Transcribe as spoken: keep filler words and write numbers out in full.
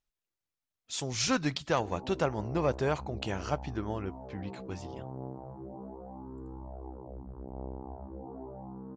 Son jeu de guitare voix totalement novateur conquiert rapidement le public brésilien.